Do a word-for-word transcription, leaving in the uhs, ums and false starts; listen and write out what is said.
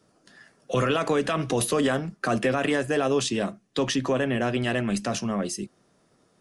Horrelakoetan pozoian kaltegarria ez dela dosia, toxikoaren eraginaren maiztasuna baizik.